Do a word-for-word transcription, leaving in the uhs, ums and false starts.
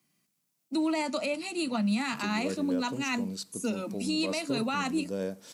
ดูแลตัวเองให้ดีกว่านี้ไอ้คือมึงรับงานเสริมพี่ไม่เคยว่าพี่